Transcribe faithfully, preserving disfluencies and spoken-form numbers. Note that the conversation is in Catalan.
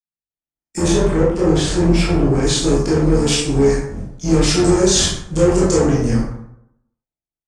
És a prop de l'extrem sud-oest del terme d'Estoer i al sud-est del de Taurinyà.